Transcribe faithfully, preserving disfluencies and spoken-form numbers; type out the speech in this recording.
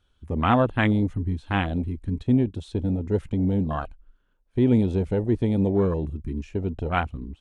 With the mallet hanging from his hand, he continued to sit in the drifting moonlight, feeling as if everything in the world had been shivered to atoms.